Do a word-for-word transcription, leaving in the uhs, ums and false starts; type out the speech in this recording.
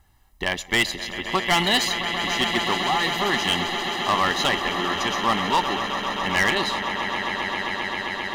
Dash Basics. If we click on this, we should get the live version of our site that we were just running locally. And there it is.